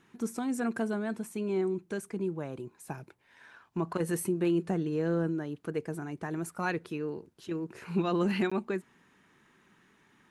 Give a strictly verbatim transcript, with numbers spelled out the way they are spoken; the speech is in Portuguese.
Dos sonhos era um casamento assim, é um Tuscany wedding, sabe? Uma coisa assim bem italiana e poder casar na Itália, mas claro que o, que o, que o valor é uma coisa